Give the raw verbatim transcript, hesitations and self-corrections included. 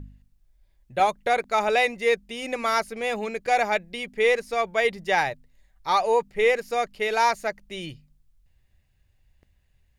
Doctor कहलनि जे तीन मासमे हुनकर हड्डी फेरसँ बढ़ि जायत आ ओ फेरसँ खेला सकतीह।